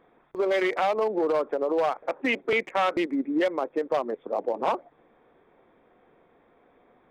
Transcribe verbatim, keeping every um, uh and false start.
ဆိုလေအားလုံးကိုတော့ကျွန်တော်တို့ကအသိပေးထားပြီးဒီရက်မှာကျင်းပမယ်ဆိုတာပေါ့နော်